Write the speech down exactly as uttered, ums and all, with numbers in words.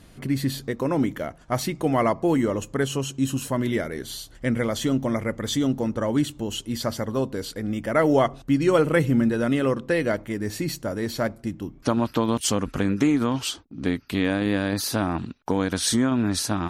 crisis económica, así como al apoyo a los presos y sus familiares. En relación con la represión contra obispos y sacerdotes en Nicaragua, pidió al régimen de Daniel Ortega que desista de esa actitud. Estamos todos sorprendidos de que haya esa coerción, esa